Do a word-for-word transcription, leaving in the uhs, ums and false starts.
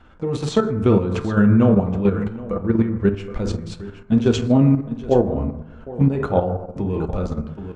There was a certain village wherein no one lived but really rich peasants, and just one poor one, whom they call the Little Peasant.